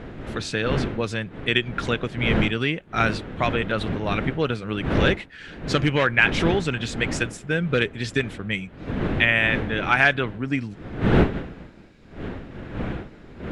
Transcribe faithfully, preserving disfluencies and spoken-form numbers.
for sales, it wasn't, it didn't click with me immediately, as probably it does with a lot of people. It doesn't really click. Some people are naturals and it just makes sense to them, but it just didn't for me. And I had to really